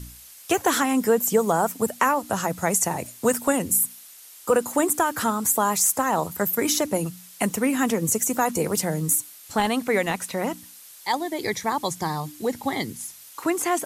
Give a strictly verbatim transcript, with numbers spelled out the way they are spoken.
Get the high-end goods you'll love without the high price tag with Quince. Go to quince.com slash style for free shipping and three sixty-five day returns. Planning for your next trip? Elevate your travel style with Quince. Quince has